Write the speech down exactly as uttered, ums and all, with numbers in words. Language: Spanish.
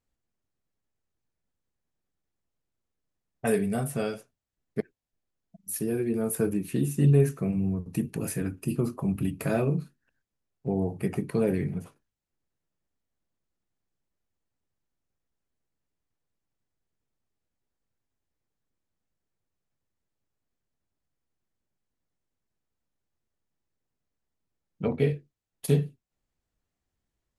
Adivinanzas. Sí, adivinanzas difíciles, como tipo acertijos complicados, o qué tipo de adivinanzas. Ok, sí.